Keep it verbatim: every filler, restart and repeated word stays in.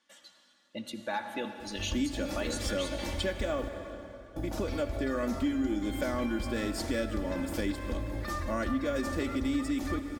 into backfield positions. So check out, we'll be putting up there on Guru the Founders Day schedule on the Facebook. All right, you guys take it easy. Quick